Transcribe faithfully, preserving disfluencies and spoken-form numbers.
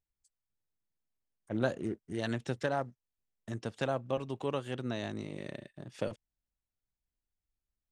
لا يعني انت بتلعب انت بتلعب برضو كرة غيرنا يعني. ف...